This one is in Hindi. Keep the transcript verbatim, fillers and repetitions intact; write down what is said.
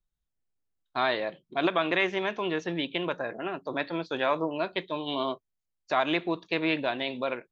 हाँ यार, मतलब अंग्रेजी में तुम जैसे वीकेंड बता रहे हो ना, तो मैं तुम्हें सुझाव दूंगा कि तुम अ, चार्ली पूथ के भी गाने एक बार